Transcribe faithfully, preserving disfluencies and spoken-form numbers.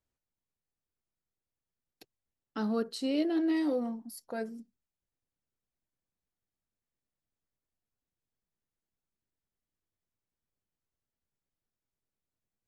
A rotina, né? o- As coisas.